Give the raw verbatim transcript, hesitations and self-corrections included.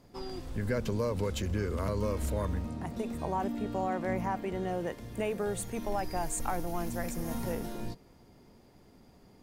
You've got to love what you do. I love farming. I think a lot of people are very happy to know that neighbors, people like us, are the ones raising the food.